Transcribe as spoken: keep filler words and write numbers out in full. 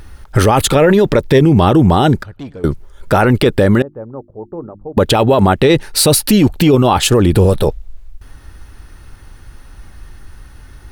રાજકારણીઓ પ્રત્યેનું મારું માન ઘટી ગયું કારણ કે તેમણે તેમનો ખોટો નફો બચાવવા માટે સસ્તી યુક્તિઓનો આશરો લીધો હતો.